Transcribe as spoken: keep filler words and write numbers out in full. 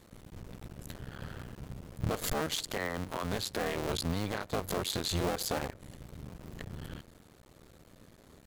The first game on this day was Niigata versus U S A.